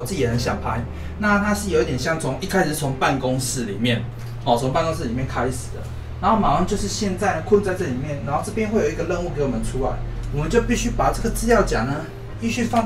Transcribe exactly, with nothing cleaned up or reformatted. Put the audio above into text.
我自己也很想拍。那它是有一点像从一开始从办公室里面，哦，从办公室里面开始的，然后马上就是现在呢困在这里面，然后这边会有一个任务给我们出来，我们就必须把这个资料夹呢，继续放。